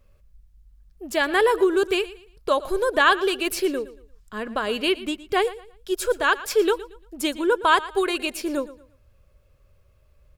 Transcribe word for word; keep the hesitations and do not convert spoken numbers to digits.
জানালাগুলোতে তখনও দাগ লেগেছিল আর বাইরের দিকটায় কিছু দাগ ছিল যেগুলো বাদ পড়ে গেছিল।